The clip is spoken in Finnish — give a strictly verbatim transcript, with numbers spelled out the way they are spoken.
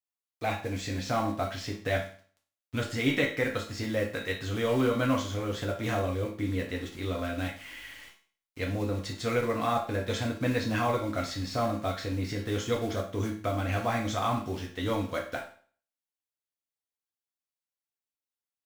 lähtenyt sinne saunan taakse sitten. Ja no se itse kertosti silleen, että, että se oli ollut jo menossa, se oli jo siellä pihalla, oli ollut pimiä tietysti illalla ja näin. Ja muuta, mutta sitten se oli ruvennut ajattelemaan, että jos hän nyt menee sinne haulikon kanssa sinne saunan taakse, niin sieltä jos joku sattuu hyppäämään, niin hän vahingossa ampuu sitten jonkun, että